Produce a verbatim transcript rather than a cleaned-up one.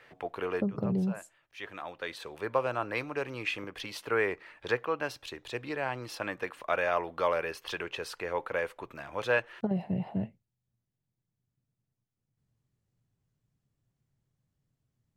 pokryly dotace. Všechna auta jsou vybavena nejmodernějšími přístroji, řekl dnes při přebírání sanitek v areálu Galerie Středočeského kraje v Kutné Hoře. Hej, hej, hej.